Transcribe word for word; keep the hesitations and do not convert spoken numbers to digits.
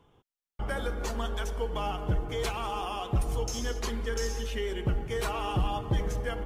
Escobar,